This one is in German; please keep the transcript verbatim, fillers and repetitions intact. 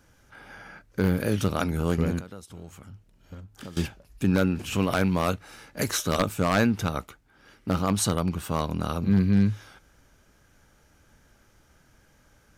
äh, ältere Angehörige eine Katastrophe. Ja. Also ich bin dann schon einmal extra für einen Tag nach Amsterdam gefahren haben. Mhm.